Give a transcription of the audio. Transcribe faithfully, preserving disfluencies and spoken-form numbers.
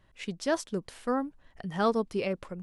She just looked firm and held up the apron.